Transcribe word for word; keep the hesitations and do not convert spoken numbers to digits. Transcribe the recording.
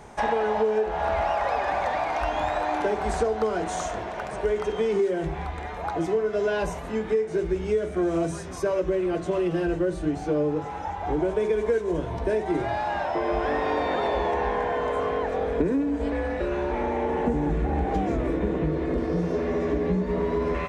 Ironwood, thank you so much. It's great to be here. It's one of the last few gigs of the year for us, celebrating our twentieth anniversary, so we're going to make it a good one. Thank you. Mm-hmm.